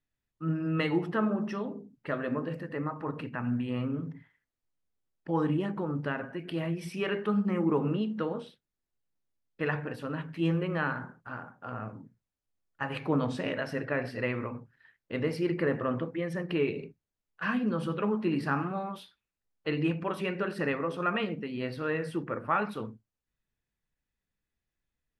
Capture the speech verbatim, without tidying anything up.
Me gusta mucho que hablemos de este tema porque también podría contarte que hay ciertos neuromitos que las personas tienden a, a, a- a desconocer acerca del cerebro. Es decir, que de pronto piensan que, ay, nosotros utilizamos el diez por ciento del cerebro solamente y eso es súper falso.